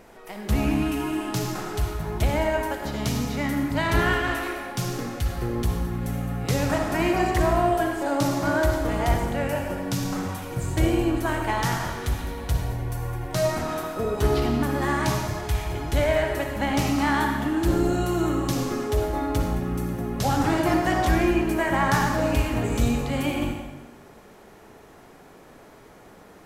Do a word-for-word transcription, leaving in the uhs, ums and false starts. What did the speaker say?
And the ever-changing time, everything is going so much faster. It seems like I'm watching my life and everything I do, wondering if the dreams that I believed in